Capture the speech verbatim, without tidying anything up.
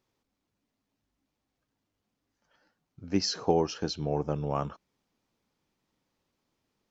This horse has more than one